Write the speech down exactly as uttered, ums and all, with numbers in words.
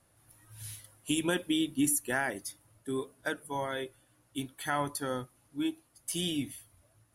He must be disguised to avoid encounter with thieves.